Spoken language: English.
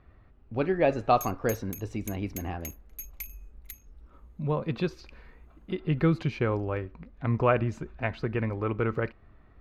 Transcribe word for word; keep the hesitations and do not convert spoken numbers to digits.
What are your guys' thoughts on Chris and the season that he's been having? Well, it just, it, it goes to show, like, I'm glad he's actually getting a little bit of recognition.